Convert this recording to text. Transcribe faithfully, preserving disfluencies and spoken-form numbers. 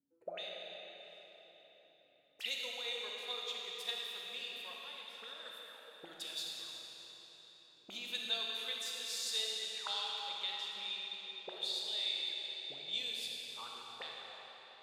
Take away reproach and contempt from me, for I observe your testimony. Even though princes sin and talk against me, your slave muses on your bed.